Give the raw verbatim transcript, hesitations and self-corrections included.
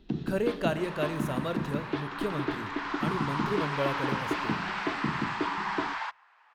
खरे कार्यकारी सामर्थ्य मुख्यमंत्री आणि मंत्रिमंडळाकडे असते.